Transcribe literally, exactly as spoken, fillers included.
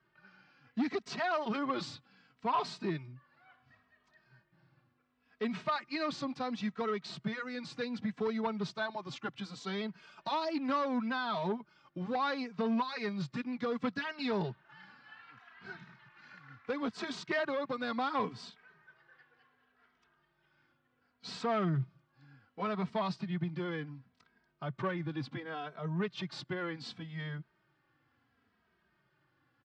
You could tell who was fasting. In fact, you know, sometimes you've got to experience things before you understand what the scriptures are saying. I know now why the lions didn't go for Daniel. They were too scared to open their mouths. So, whatever fasting you've been doing, I pray that it's been a, a rich experience for you.